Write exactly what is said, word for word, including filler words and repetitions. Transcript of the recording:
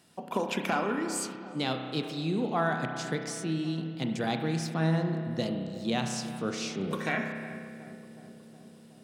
Pop culture calories? Now, if you are a Trixie and Drag Race fan, then yes, for sure. Okay.